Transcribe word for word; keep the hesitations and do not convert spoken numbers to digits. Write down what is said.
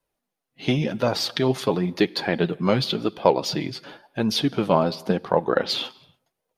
He thus skillfully dictated most of the policies and supervised their progress.